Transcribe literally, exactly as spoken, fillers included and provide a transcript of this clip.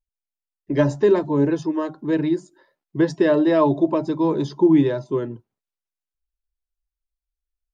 Gaztelako Erresumak, berriz, beste aldea okupatzeko eskubidea zuen.